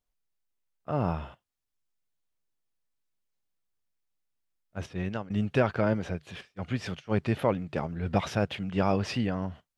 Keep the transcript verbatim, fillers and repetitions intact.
Ah, ah c'est énorme. L'Inter quand même, ça, en plus ils ont toujours été forts l'Inter. Le Barça, tu me diras aussi, hein.